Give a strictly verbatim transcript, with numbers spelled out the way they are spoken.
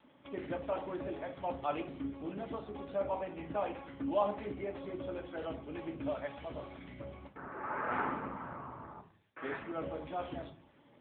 গ্রেপ্তার করেছেন হেকমত আলী। উন্নত চিকিৎসার পাবে নির্ণয় গুয়াহাটি জিএমচিএইচলৈ প্ৰেৰণ গুলিবিদ্ধ হেকমতক।